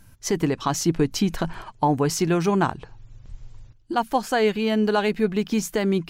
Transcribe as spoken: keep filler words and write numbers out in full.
C'étaient les principaux titres. En voici le journal. La force aérienne de la République islamique